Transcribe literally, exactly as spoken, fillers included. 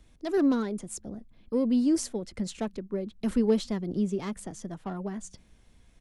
Never mind, said Spilett. It will be useful to construct a bridge if we wish to have an easy access to the far west.